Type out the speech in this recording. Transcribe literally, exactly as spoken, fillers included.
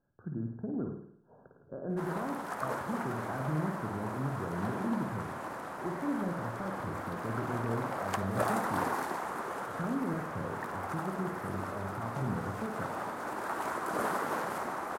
produce pain relief. And the device outpaces abnormal signals in the brain that indicate. It seems like a heart pacemaker that regulates abnormal frequencies. Tiny electrodes are physically placed on top of the nervous system.